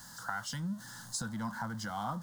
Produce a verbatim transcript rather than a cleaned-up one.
crashing. So if you don't have a job,